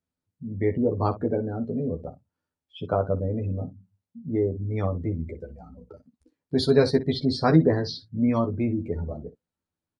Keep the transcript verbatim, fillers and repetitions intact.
बेटी और बाप के दरमियान तो नहीं होता, शिकाका बैनहिमा ये मियाँ और बीवी के दरमियान होता है। तो इस वजह से पिछली सारी बहस मियाँ और बीवी के हवाले